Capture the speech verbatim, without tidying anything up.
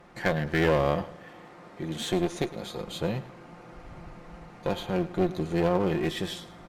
Canon V R, you can see the thickness of that, see? That's how good the V R is. It's just